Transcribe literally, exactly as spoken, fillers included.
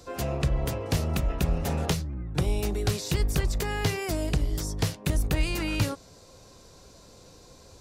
Maybe we should switch careers.